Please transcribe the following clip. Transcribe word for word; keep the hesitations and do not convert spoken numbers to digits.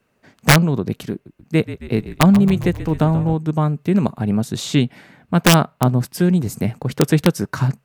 ダウンロードできる。で、えアンリミテッドダウンロード版っていうのもありますし、また、あの普通にですね、こう一つ一つ買っ